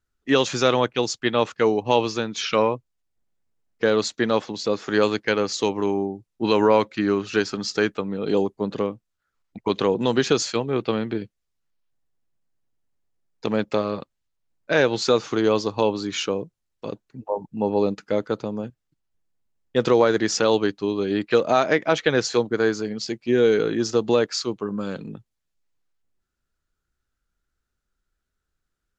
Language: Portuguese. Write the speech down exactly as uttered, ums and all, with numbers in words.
E eles fizeram aquele spin-off que é o Hobbs and Shaw, que era o spin-off do Velocidade Furiosa, que era sobre o, o The Rock e o Jason Statham, ele ele contra, contra o... Não viste esse filme? Eu também vi. Também está... É, Velocidade Furiosa, Hobbs e Shaw. Pá, uma, uma valente caca também. Entra o Idris Elba e tudo aí. Que ele- ah, é- acho que é nesse filme que até dizem, não sei o que, is the Black Superman.